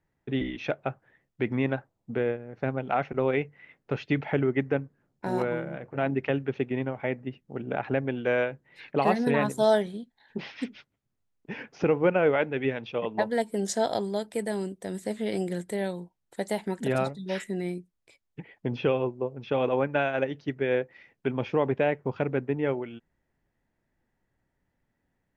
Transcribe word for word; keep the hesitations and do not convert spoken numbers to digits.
تشتري شقة بجنينة، ب- فاهم العارف اللي هو ايه، تشطيب حلو جدا، اه اه. ويكون عندي كلب في الجنينة والحاجات دي والأحلام ال- كلام العصر يعني. العصاري. بس ربنا يوعدنا بيها إن شاء الله. قبلك ان شاء الله كده وانت مسافر انجلترا وفاتح مكتب يا تشطيبات هناك. إن شاء الله إن شاء الله، وأنا ألاقيكي ب- بالمشروع بتاعك وخربة الدنيا وال...